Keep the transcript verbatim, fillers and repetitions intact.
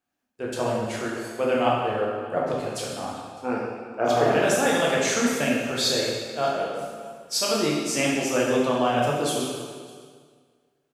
they're telling the truth, whether or not they're replicants or not. Hmm. That's uh, and it's not even like a truth thing per se. Uh, some of the examples that I looked online, I thought this was